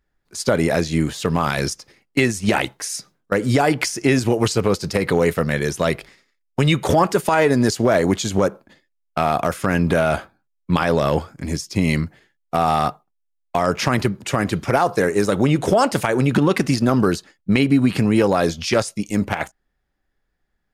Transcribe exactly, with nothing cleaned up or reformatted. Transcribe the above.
study, as you surmised, is yikes, right? Yikes is what we're supposed to take away from it, is like when you quantify it in this way, which is what uh, our friend uh, Milo and his team uh, are trying to trying to put out there, is like when you quantify it, when you can look at these numbers, maybe we can realize just the impact